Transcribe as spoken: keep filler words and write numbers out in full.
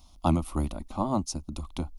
"I'm afraid I can't," said the doctor.